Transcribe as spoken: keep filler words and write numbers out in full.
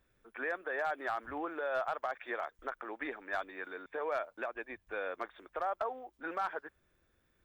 التلامذة يعني عملوا أربع كيرات نقلوا بهم يعني سواء لإعدادية مقسم التراب أو للمعهد